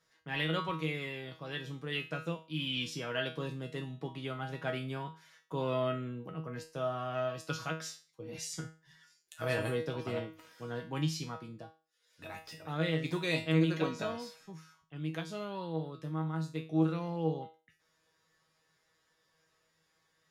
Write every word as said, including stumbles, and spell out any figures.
Me alegro porque, joder, es un proyectazo y si ahora le puedes meter un poquillo más de cariño con, bueno, con esta, estos hacks, pues a ver, es un proyecto que tiene buena, buenísima pinta. Gracias. A ver, ¿y tú qué? En, ¿Qué mi, te caso, uf, en mi caso, tema más de curro...